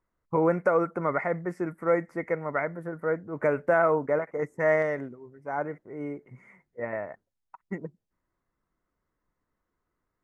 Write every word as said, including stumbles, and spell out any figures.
هو انت قلت ما بحبش الفرايد تشيكن، ما بحبش الفرايد، وكلتها وجالك اسهال ومش عارف ايه. يا